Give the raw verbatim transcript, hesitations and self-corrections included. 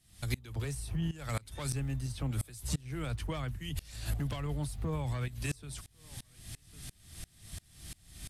de Bressuire à la troisième édition de Festigeux à Thouars. Et puis nous parlerons sport avec dès ce soir